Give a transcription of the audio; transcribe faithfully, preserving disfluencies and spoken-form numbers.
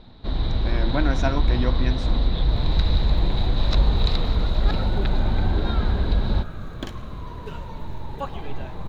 Eh, bueno, es algo que yo pienso. Fuck you, A J.